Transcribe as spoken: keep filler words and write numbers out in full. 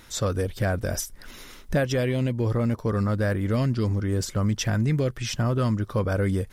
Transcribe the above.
صادر کرده است. در جریان بحران کرونا در ایران، جمهوری اسلامی چندین بار پیشنهاد آمریکا برای